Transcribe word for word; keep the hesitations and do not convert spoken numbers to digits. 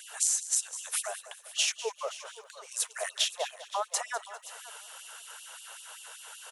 Yes, said my friend. Sure, please wrench. Montana.